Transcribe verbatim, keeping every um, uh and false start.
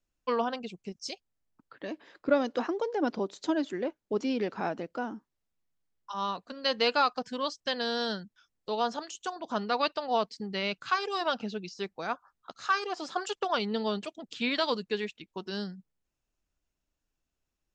걸로 하는 게 좋겠지? 그래? 그러면 또 한 군데만 더 추천해 줄래? 어디를 가야 될까? 아, 근데 내가 아까 들었을 때는 너가 한 삼 주 정도 간다고 했던 것 같은데 카이로에만 계속 있을 거야? 아, 카이로에서 삼 주 동안 있는 건 조금 길다고 느껴질 수도 있거든.